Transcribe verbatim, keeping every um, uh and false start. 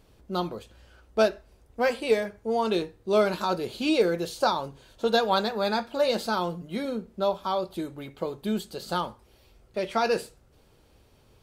numbers. But right here, we want to learn how to hear the sound so that when I, when I play a sound, you know how to reproduce the sound. Okay, try this.